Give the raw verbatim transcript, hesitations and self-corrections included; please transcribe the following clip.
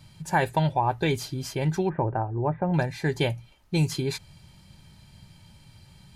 蔡枫华对其咸猪手的罗生门事件令其